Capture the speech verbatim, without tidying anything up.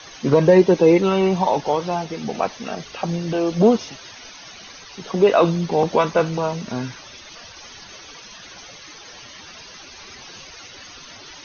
Gần đây tôi thấy họ có ra cái bộ mắt là Thunderbolts, không biết ông có quan tâm không? À.